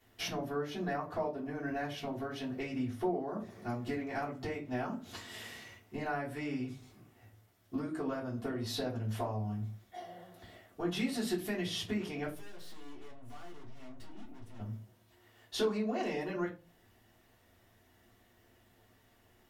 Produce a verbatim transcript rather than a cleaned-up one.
Version, now called the New International Version eighty-four. I'm getting out of date now. N I V, Luke eleven thirty-seven and following. When Jesus had finished speaking, a Pharisee invited him to eat with him. So he went in and re-